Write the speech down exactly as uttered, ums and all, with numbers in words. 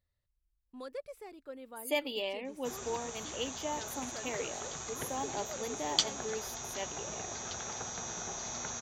Sevier was born in Ajax, Ontario, the son of Linda and Bruce Sevier.